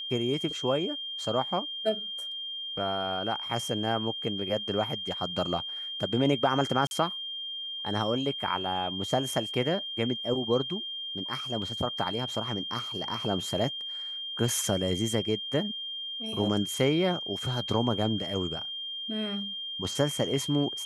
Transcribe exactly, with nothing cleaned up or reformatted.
كرييتيف شويه بصراحه. بالظبط. فلا حاسس انها ممكن بجد الواحد يحضر لها. طب بما انك بقى عملت معايا الصح، انا هقول لك على مسلسل كده جامد قوي برضو، من احلى مسلسلات اتفرجت عليها بصراحه، من احلى احلى مسلسلات. قصه لذيذه جدا، ايه هو؟ رومانسيه وفيها دراما جامده قوي بقى. مم. مسلسل اسمه